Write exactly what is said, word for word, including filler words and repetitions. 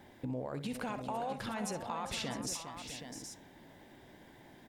more. You've got all kinds of options.